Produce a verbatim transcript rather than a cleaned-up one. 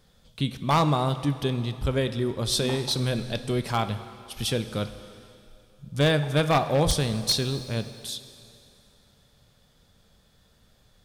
gik meget, meget dybt ind i dit privatliv og sagde simpelthen, at du ikke har det specielt godt. Hvad, hvad var årsagen til, at